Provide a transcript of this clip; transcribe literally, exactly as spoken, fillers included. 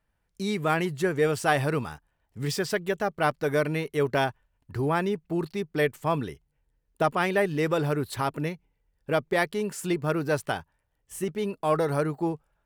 यी वाणिज्य व्यवसायहरूमा विशेषज्ञता प्राप्त गर्ने एउटा ढुवानी पूर्ति प्लेटफर्मले तपाईँलाई लेबलहरू छाप्ने र प्याकिङ स्लिपहरू जस्ता सिपिङ अर्डरहरूको